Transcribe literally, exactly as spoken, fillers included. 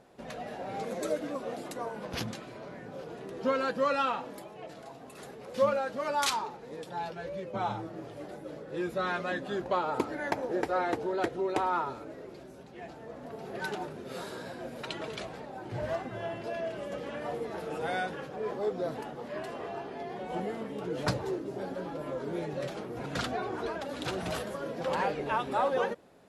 Jola, Jola! Jola, Jola! Inside my keeper! Inside my keeper! Inside Jola, Jola!